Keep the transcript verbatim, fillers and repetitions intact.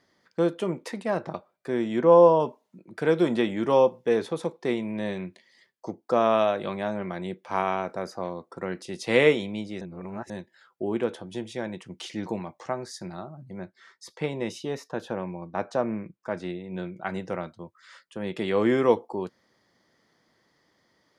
그 좀 특이하다. 그 유럽 그래도 인제 유럽에 소속돼 있는 국가 영향을 많이 받아서 그럴지 제 이미지로는 오히려 점심시간이 좀 길고 막 프랑스나 아니면 스페인의 시에스타처럼 뭐 낮잠까지는 아니더라도 좀 이렇게 여유롭고